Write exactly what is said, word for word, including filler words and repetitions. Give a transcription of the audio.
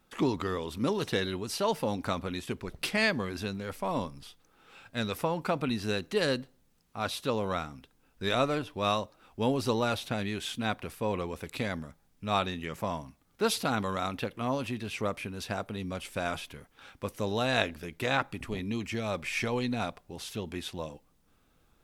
Schoolgirls militated with cell phone companies to put cameras in their phones. And the phone companies that did are still around. The others, well, when was the last time you snapped a photo with a camera, not in your phone? This time around, technology disruption is happening much faster, but the lag, the gap between new jobs showing up will still be slow.